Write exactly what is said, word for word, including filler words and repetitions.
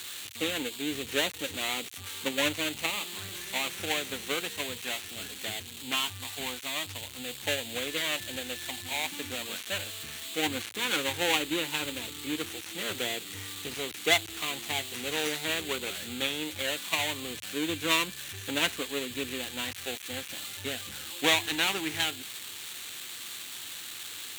And these adjustment knobs, the ones on top, are for the vertical adjustment of the deck, not the horizontal. And they pull them way down, and then they come off the drum in the center. Well, in the center, the whole idea of having that beautiful snare bed is those depth contact the middle of the head where the main air column moves through the drum, and that's what really gives you that nice full snare sound. Yeah. Well, and now that we have